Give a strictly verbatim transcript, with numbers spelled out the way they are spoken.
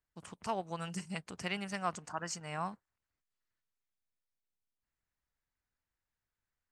뭐 좋다고 보는데 또 대리님 생각은 좀 다르시네요.